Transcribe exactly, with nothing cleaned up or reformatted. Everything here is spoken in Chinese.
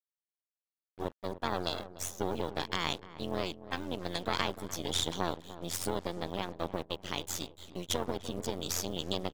我得到了所有的爱，因为当你们能够爱自己的时候，你所有的能量都会被开启，宇宙会听见你心里面那